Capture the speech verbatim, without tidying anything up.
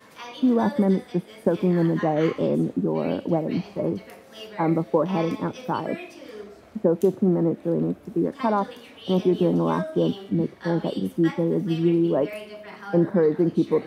few last moments just soaking in the day in your wedding space um, before heading outside. So fifteen minutes really needs to be your cutoff. And if you're doing a last dance, make sure that your D J is really like encouraging people